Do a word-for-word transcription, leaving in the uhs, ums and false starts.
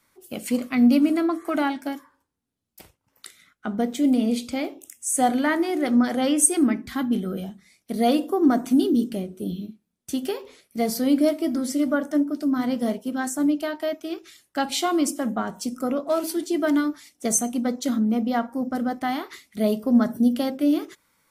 या फिर अंडे में नमक को डालकर। अब बच्चों नेक्स्ट है, सरला ने रई से मट्ठा बिलोया। रई को मथनी भी कहते हैं, ठीक है। रसोई घर के दूसरे बर्तन को तुम्हारे घर की भाषा में क्या कहते हैं? कक्षा में इस पर बातचीत करो और सूची बनाओ। जैसा कि बच्चों हमने भी आपको ऊपर बताया, रई को मथनी कहते हैं।